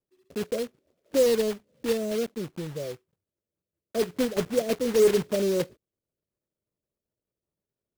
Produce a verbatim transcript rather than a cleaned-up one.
Okay? Sort of. Yeah, that seems too vague. I think, I think it would have been funnier if